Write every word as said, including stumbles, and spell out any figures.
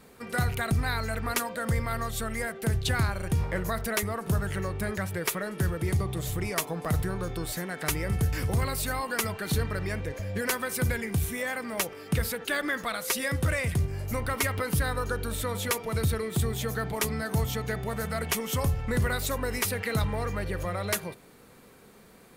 Al carnal, hermano, que mi mano solía estrechar. El más traidor puede que lo tengas de frente, bebiendo tus fríos, compartiendo tu cena caliente. Ojalá se ahoguen los que siempre mienten, y unas veces del infierno que se quemen para siempre. Nunca había pensado que tu socio puede ser un sucio que por un negocio te puede dar chuzo. Mi brazo me dice que el amor me llevará lejos.